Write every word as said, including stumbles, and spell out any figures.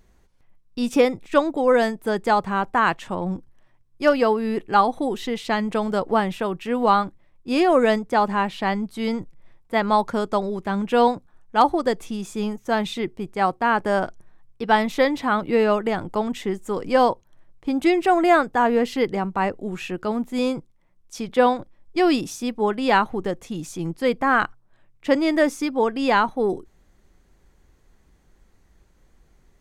以前中国人则叫它大虫，又由于老虎是山中的万兽之王，也有人叫它山君。在猫科动物当中，老虎的体型算是比较大的，一般身长约有两公尺左右，平均重量大约是两百五十公斤。其中又以西伯利亚虎的体型最大，成年的西伯利亚虎